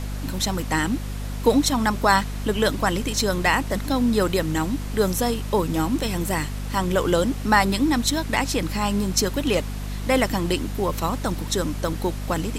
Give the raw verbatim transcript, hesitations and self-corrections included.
hai nghìn không trăm mười tám. Cũng trong năm qua, lực lượng quản lý thị trường đã tấn công nhiều điểm nóng, đường dây, ổ nhóm về hàng giả, hàng lậu lớn mà những năm trước đã triển khai nhưng chưa quyết liệt. Đây là khẳng định của Phó Tổng cục trưởng Tổng cục Quản lý thị